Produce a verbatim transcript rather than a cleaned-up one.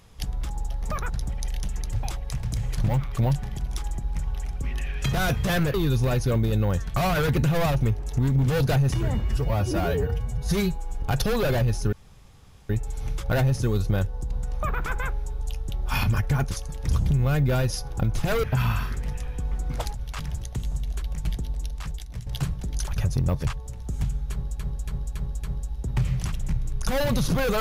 Come on, come on. God damn it! This light's gonna be annoying. Alright, Rick, get the hell out of me. We, we both got history. Get your ass out of here. See? I told you I got history. I got history with this man. Oh my god, this fucking lag, guys. I'm telling you. Ah. I can't see nothing. Come on with the spear.